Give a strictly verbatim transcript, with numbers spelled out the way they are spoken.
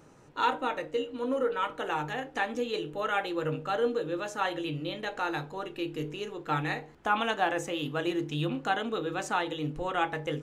ஆர்ப்பாட்டத்தில் முன்னூறு நாட்களாக தஞ்சையில் போராடி வரும் கரும்பு விவசாயிகளின் நீண்டகால கோரிக்கைக்கு தீர்வு காண தமிழக அரசை வலியுறுத்தியும் கரும்பு விவசாயிகளின் போராட்டத்தில்